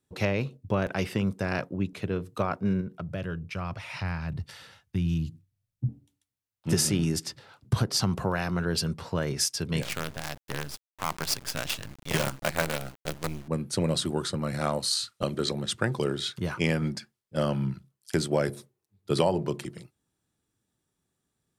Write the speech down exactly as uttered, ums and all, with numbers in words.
okay, but I think that we could have gotten a better job had the deceased mm-hmm. put some parameters in place to make yeah. sure that there's proper succession. Yeah, yeah I had a when when someone else who works on my house um, does all my sprinklers. Yeah, and um, his wife does all the bookkeeping.